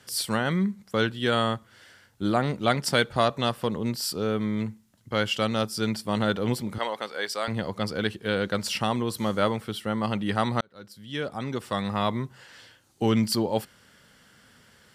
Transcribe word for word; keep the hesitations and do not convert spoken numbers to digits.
SRAM, weil die ja Lang- Langzeitpartner von uns ähm, bei Standards sind, waren halt, da muss man, kann man auch ganz ehrlich sagen, hier auch ganz ehrlich, äh, ganz schamlos mal Werbung für SRAM machen. Die haben halt, als wir angefangen haben und so auf